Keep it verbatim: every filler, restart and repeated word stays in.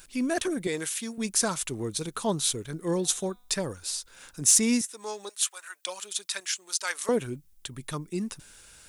He met her again a few weeks afterwards at a concert in Earlsfort Terrace, and seized the moments when her daughter's attention was diverted to become intimate.